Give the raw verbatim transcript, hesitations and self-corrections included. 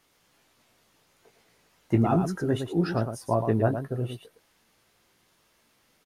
Dem Amtsgericht Oschatz war dem Landgericht